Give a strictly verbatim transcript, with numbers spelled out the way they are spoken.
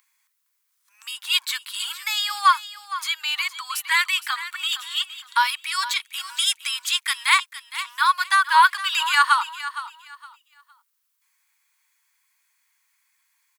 मिगी यकीन नहीं हुआ जे मेरे दोस्तै दी कंपनी गी आईपीओ च इन्नी तेजी कन्नै इन्ना मता गाह्क मिली गया हा।